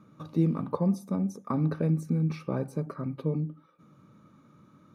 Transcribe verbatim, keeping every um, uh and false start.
dem an Konstanz angrenzenden Schweizer Kanton